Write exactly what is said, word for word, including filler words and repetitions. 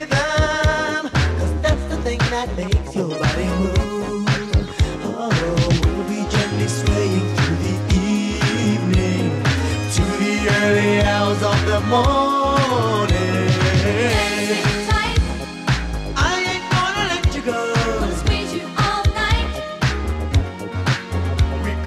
'cause that's the thing that makes your body move. Oh, we'll be gently swaying through the evening to the early hours of the morning. Sit tight, I ain't gonna let you go. Gonna squeeze you all night. We